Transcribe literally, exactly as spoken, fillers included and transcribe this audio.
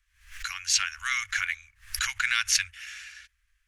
on the side of the road cutting coconuts, and